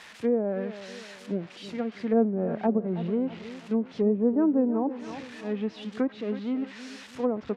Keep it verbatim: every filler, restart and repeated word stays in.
Euh, donc, je suis un curriculum euh, abrégé. Donc, euh, je viens de Nantes. Euh, je suis coach agile pour l'entreprise.